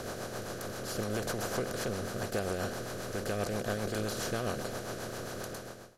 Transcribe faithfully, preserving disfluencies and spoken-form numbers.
some little friction together regarding Angela's shark.